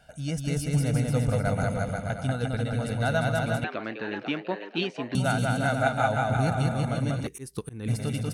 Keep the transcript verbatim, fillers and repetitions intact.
Y este, y este es un evento programado. Aquí no dependemos de nada más únicamente del tiempo y sin duda va a ocurrir normalmente esto en el histórico